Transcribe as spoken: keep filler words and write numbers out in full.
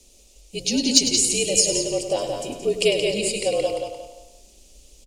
I giudici di stile sono importanti poiché verificano la